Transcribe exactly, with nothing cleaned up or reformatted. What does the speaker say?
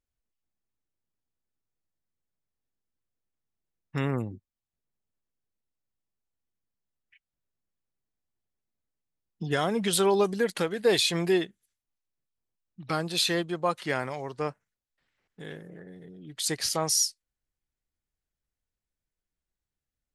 Hmm. Yani güzel olabilir tabii de şimdi bence şeye bir bak yani orada e, yüksek lisans